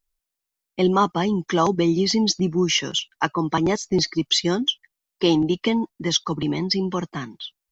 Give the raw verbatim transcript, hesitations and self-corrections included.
El mapa inclou bellíssims dibuixos, acompanyats d'inscripcions, que indiquen descobriments importants.